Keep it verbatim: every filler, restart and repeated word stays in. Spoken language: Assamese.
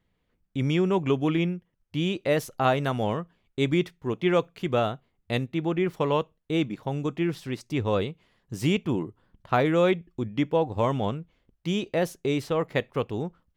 ইমিউনোগ্লোবুলিন টি এছ আই নামৰ এবিধ প্ৰতিৰক্ষী বা এণ্টিবডীৰ ফলত এই বিসংগতিৰ সৃষ্টি হয়, যিটোৰ থাইৰয়ড উদ্দীপক হৰম'ন টি এছ এইচ ৰ ক্ষেত্ৰতো